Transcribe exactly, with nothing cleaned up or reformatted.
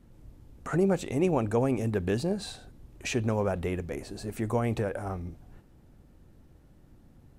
pretty much anyone going into business should know about databases. If you're going to um,